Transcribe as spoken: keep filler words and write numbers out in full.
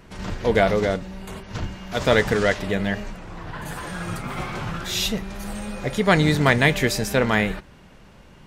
Oh god, oh god. I thought I could have wrecked again there. Shit. I keep on using my nitrous instead of my